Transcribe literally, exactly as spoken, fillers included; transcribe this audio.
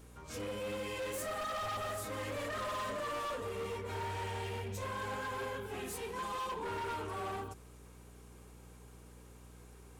Jesus, waiting on the holy manger, facing the world of